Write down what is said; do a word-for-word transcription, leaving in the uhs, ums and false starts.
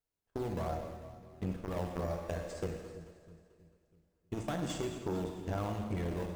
toolbar in CorelDRAW Text Sync. You'll find the shape tools down here